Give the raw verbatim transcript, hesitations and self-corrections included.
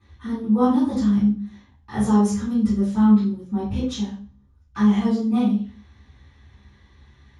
And one other time, as I was coming to the fountain with my pitcher, I heard a neigh.